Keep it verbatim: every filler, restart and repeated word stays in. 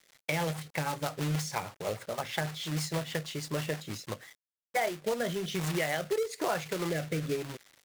ela ficava um saco. Ela ficava chatíssima, chatíssima, chatíssima. E aí, quando a gente via ela... Por isso que eu acho que eu não me apeguei